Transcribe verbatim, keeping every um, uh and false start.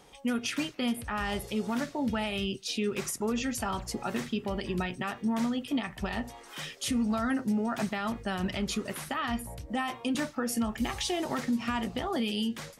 you know, treat this as a wonderful way to expose yourself to other people that you might not normally connect with, to learn more about them, and to assess that interpersonal connection or compatibility